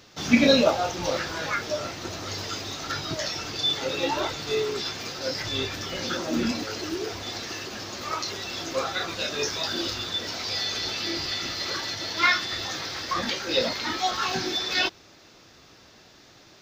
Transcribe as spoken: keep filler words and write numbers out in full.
Sige lang ba?